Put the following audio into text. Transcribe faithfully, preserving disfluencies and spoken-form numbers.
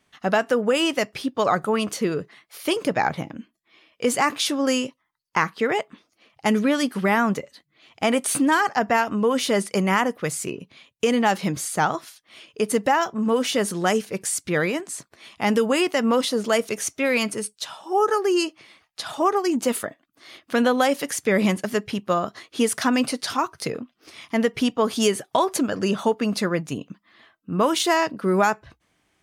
about the way that people are going to think about him is actually accurate and really grounded. And it's not about Moshe's inadequacy in and of himself. It's about Moshe's life experience and the way that Moshe's life experience is totally, totally different from the life experience of the people he is coming to talk to and the people he is ultimately hoping to redeem. Moshe grew up